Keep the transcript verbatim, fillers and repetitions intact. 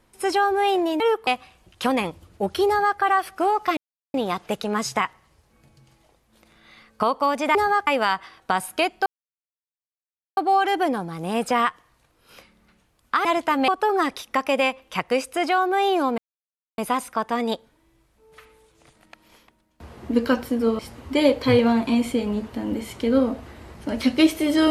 出場務員になることで去年沖縄から福岡にやってきました。高校時代の沖縄会はバスケットボール部のマネージャーあるためことがきっかけで客室乗務員を目指すことに。部活動で台湾遠征に行ったんですけど、その客室乗